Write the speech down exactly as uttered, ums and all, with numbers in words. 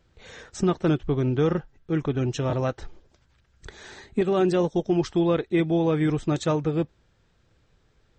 Сынактан өтпөгөндөр өлкөдөн чыгарылат. Ирландиялык окумуштуулар Эбола вирусуна чалдыгып,